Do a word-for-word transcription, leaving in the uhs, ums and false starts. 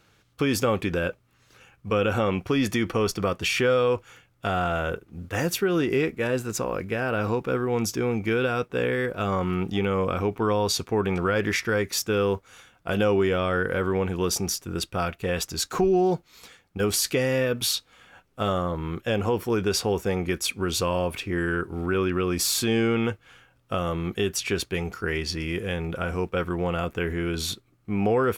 please don't do that. But um, please do post about the show. Uh, that's really it, guys. That's all I got. I hope everyone's doing good out there. Um, you know, I hope we're all supporting the writer strike still. I know we are. Everyone who listens to this podcast is cool. No scabs. Um, and hopefully this whole thing gets resolved here really, really soon. Um, it's just been crazy, and I hope everyone out there who is more